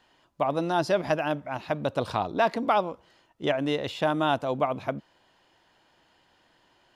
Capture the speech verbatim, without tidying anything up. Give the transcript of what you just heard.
بعض الناس يبحث عن حبة الخال، لكن بعض يعني الشامات أو بعض حب